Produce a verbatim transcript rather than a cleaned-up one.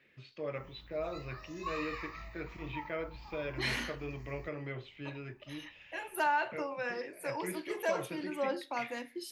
história pros caras aqui, né? E eu tenho que fingir cara de sério, né? Ficar dando bronca nos meus filhos aqui. Exato, velho. É, é o que seus filhos hoje fazem é